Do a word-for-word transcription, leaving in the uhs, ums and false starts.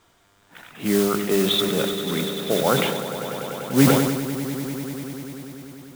Here is the report. Report.